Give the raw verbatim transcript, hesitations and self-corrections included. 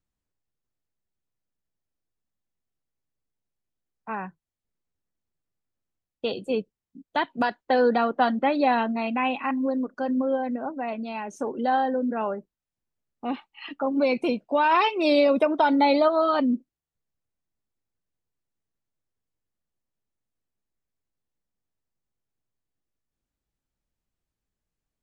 À, chị thì tất bật từ đầu tuần tới giờ, ngày nay ăn nguyên một cơn mưa nữa, về nhà sụi lơ luôn rồi. Công việc thì quá nhiều trong tuần này luôn.